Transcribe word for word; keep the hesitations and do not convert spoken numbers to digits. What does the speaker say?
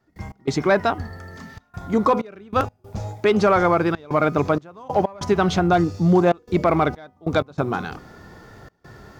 bicicleta, i un cop hi arriba, penja la gabardina i el barret al penjador o va vestit amb xandall model hipermercat un cap de setmana?